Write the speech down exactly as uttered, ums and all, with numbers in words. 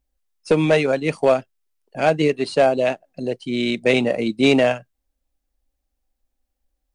ثم أيها الإخوة، هذه الرسالة التي بين أيدينا